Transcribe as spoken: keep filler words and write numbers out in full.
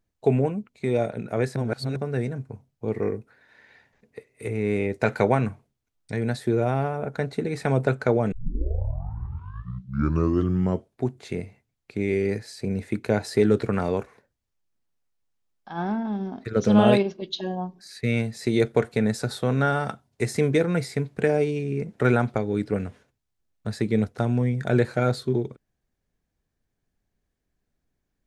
común que a, a veces son de dónde vienen, po, por eh, Talcahuano. Hay una ciudad acá en Chile que se llama Talcahuano, Viene del mapuche, que significa cielo tronador. Ah, Cielo eso no lo tronador, había escuchado. sí, sí, es porque en esa zona es invierno y siempre hay relámpago y trueno. Así que no está muy alejada su...